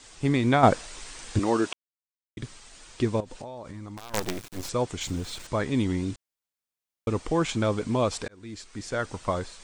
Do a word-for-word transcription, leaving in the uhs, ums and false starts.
He may not, in order to give up all animality and selfishness by any means, but a portion of it must at least be sacrificed.